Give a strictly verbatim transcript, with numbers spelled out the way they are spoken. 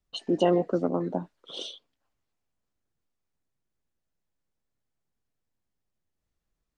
İşleyeceğim yakın zamanda.